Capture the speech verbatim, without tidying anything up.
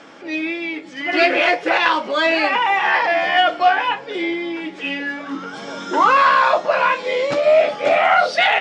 Need you. Give me a towel, please. Yeah, but I need you. Whoa, but I need you. Shit.